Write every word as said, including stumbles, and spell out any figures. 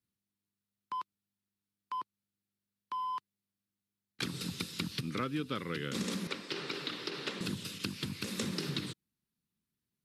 Ràdio Tàrrega.